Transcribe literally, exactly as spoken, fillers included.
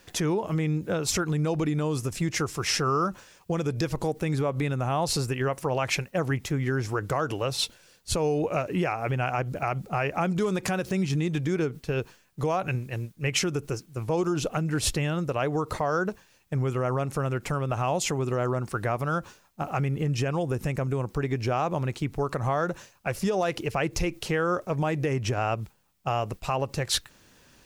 too. I mean, uh, certainly nobody knows the future for sure. One of the difficult things about being in the House is that you're up for election every two years regardless. So, uh, yeah, I mean, I, I, I, I'm doing the kind of things you need to do to, to go out and, and make sure that the, the voters understand that I work hard. And whether I run for another term in the House or whether I run for governor, uh, I mean, in general, they think I'm doing a pretty good job. I'm going to keep working hard. I feel like if I take care of my day job, uh, the politics